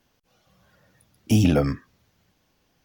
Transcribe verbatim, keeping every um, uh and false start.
Elam.